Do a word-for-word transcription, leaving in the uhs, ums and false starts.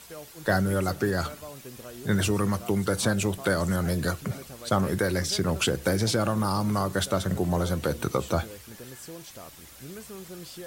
käynyt jo läpi ja ne suurimmat tunteet sen suhteen on jo niin saanut itselle sinuksi, että ei se seuraavana aamuna oikeastaan sen kummallisempi, että tota,